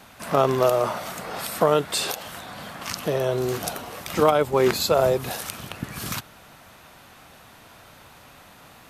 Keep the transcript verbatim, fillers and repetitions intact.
on the front and driveway side.